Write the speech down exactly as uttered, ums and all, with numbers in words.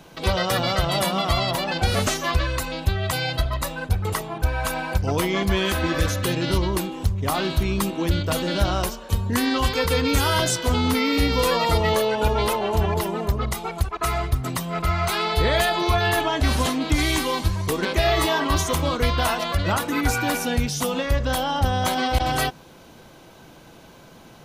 Hoy me pides perdón, que al fin cuenta te das lo que tenías conmigo. Que vuelva yo contigo, porque ya no soportas la tristeza y soledad.